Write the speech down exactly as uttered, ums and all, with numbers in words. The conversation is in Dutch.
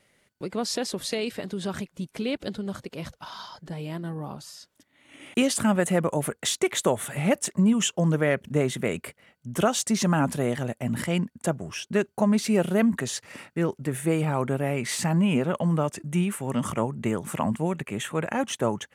Ik was zes of zeven en toen zag ik die clip en toen dacht ik echt, oh, Diana Ross. Eerst gaan we het hebben over stikstof, het nieuwsonderwerp deze week. Drastische maatregelen en geen taboes. De commissie Remkes wil de veehouderij saneren omdat die voor een groot deel verantwoordelijk is voor de uitstoot.